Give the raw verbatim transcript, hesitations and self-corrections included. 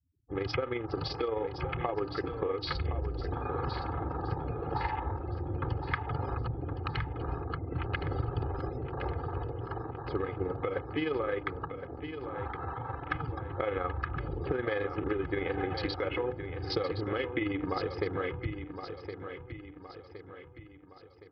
I mean, so that means I'm still probably pretty close. Probably pretty close. To ranking up, but I feel like, but I feel like, I don't know. Tilly Man isn't really doing anything too special, so it might be my same rank. Be my same rank. Be my same rank. Be my same.